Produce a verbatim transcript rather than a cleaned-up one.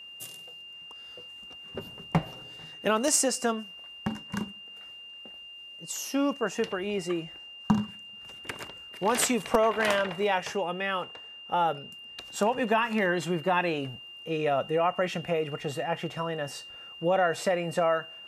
And on this system, it's super, super easy. Once you've programmed the actual amount, um, so what we've got here is we've got a, a uh, the operation page, which is actually telling us what our settings are.